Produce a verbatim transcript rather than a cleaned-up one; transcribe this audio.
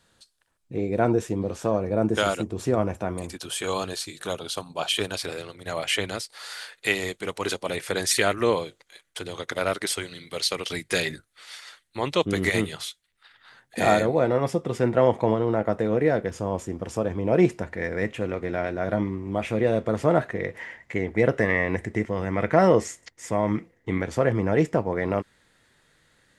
Y grandes inversores, grandes Claro, instituciones también. instituciones y claro que son ballenas, se las denomina ballenas, eh, pero por eso para diferenciarlo, eh, yo tengo que aclarar que soy un inversor retail, montos Ujú. pequeños. Claro, Em, bueno, nosotros entramos como en una categoría que somos inversores minoristas, que de hecho es lo que la, la gran mayoría de personas que, que invierten en este tipo de mercados son inversores minoristas porque no